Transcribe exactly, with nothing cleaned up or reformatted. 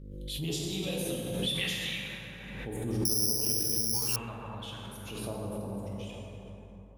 Śmieszliwe są. Śmieszliwe. Powtórzył ten pokrzyknik, spojrzał na pana Szaka z przesadną stanowczością.